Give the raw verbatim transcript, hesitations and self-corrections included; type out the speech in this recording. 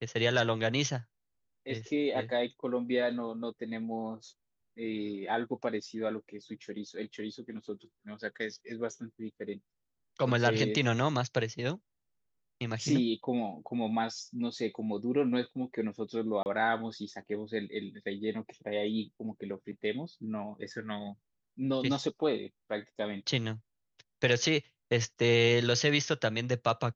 que sería la longaniza. Es que Este, acá en Colombia no, no tenemos eh, algo parecido a lo que es su chorizo. El chorizo que nosotros tenemos acá es, es bastante diferente. como el argentino, Entonces, ¿no? Más parecido, me imagino. sí, como, como más, no sé, como duro, no es como que nosotros lo abramos y saquemos el, el relleno que trae ahí, como que lo fritemos. No, eso no, no, Sí, no se puede prácticamente. sí, no. Pero sí, este, los he visto también de papa